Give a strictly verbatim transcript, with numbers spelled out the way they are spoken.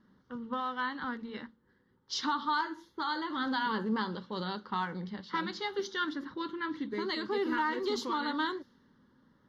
واقعا عالیه. چهار ساله من دارم از این بنده خدا کار میکشم. همه چی هم توش جا میشه. خودتونم توی بیت. نگاه کنید رنگش مال من